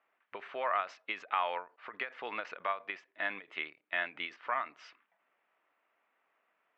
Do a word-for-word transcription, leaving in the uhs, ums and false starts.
Before us is our forgetfulness about this enmity and these fronts.